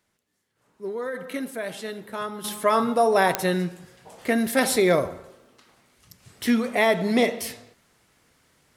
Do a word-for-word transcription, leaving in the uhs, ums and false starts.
The word confession comes from the Latin confessio, to admit.